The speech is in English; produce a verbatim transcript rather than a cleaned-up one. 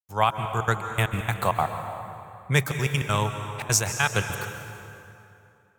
Rottenberg am Neckar. Michelino has a habit of